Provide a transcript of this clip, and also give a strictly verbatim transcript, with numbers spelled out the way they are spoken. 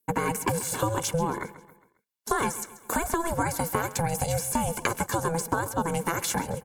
bags, and so much more. Plus, Clint's only works with factories that use safe, ethical, and responsible manufacturing.